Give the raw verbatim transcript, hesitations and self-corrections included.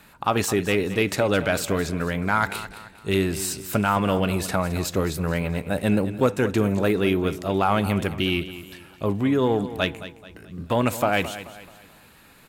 Obviously, they, they tell their best stories in the ring. Knock is phenomenal when he's telling his stories in the ring, and and what they're doing lately with allowing him to be a real, like, bona fide